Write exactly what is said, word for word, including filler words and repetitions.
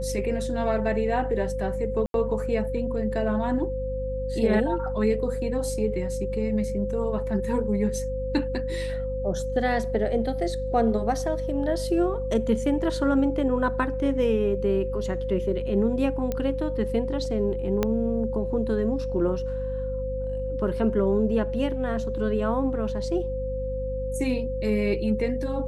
sé que no es una barbaridad, pero hasta hace poco cogía cinco en cada mano y ¿Sí? ahora hoy he cogido siete, así que me siento bastante orgullosa. Ostras, pero entonces cuando vas al gimnasio eh, te centras solamente en una parte de, de, o sea, quiero decir, en un día concreto te centras en, en un conjunto de músculos. Por ejemplo, un día piernas, otro día hombros, así. Sí, eh, intento